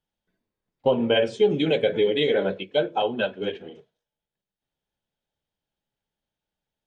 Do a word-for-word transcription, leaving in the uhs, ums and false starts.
Conversión de una categoría gramatical a un adverbio.